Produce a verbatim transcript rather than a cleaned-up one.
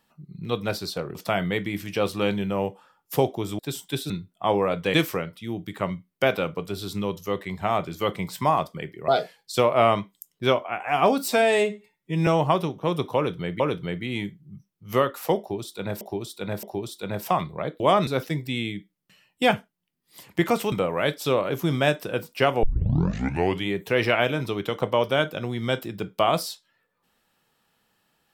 not necessary of time. Maybe if you just learn, you know, focus, this this is an hour a day different, you will become better, but this is not working hard, it's working smart maybe, right? right. So um so I, I would say, you know, how to how to call it maybe call it maybe work focused and have focused and have focused and have fun, right? One is I think the yeah. Because right? So if we met at Java, you know, the Treasure Island, so we talk about that, and we met in the bus.